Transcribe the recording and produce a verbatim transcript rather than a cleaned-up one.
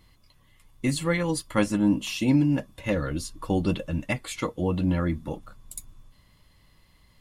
Israel's President Shimon Peres called it an extraordinary book.